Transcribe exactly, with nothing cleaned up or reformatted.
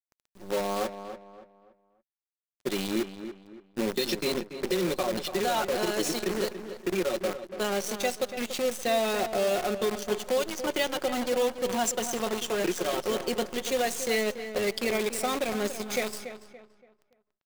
два, три, ну, у тебя четыре. Катерина Михайловна, четыре да, раза, э, три раза. Да, сейчас подключился э, Антон Швачко, несмотря на командировку, да, спасибо большое. Прекрасно. Вот, и подключилась э, Кира Александровна, сейчас...